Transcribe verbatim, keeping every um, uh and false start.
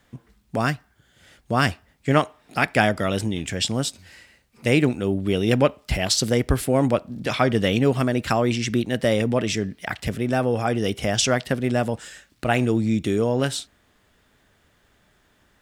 Why? Why? You're not, that guy or girl isn't a nutritionalist. They don't know really what tests have they performed. What? How do they know how many calories you should be eating a day? What is your activity level? How do they test your activity level? But I know you do all this.